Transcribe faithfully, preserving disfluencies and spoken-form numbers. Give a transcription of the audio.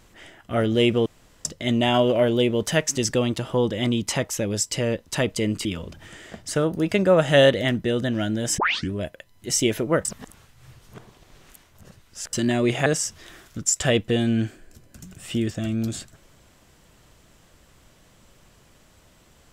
our label, and now our label text is going to hold any text that was typed in field. So we can go ahead and build and run this, see if it works. So now we have this. Let's type in a few things.